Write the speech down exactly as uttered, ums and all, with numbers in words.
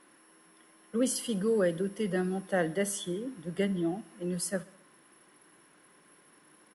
Luis Figo est doté d'un mental d'acier, de gagnant et ne s'avoue